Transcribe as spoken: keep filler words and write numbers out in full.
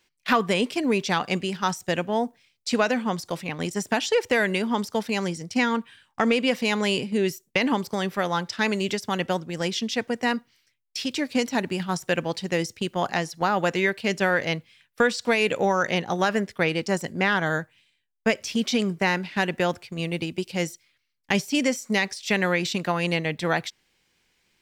how they can reach out and be hospitable to other homeschool families, especially if there are new homeschool families in town, or maybe a family who's been homeschooling for a long time and you just want to build a relationship with them. Teach your kids how to be hospitable to those people as well. Whether your kids are in first grade or in eleventh grade, it doesn't matter, but teaching them how to build community, because I see this next generation going in a direction